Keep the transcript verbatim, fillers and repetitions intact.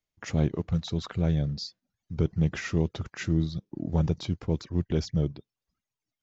Try open source clients, but make sure to choose one that supports rootless mode.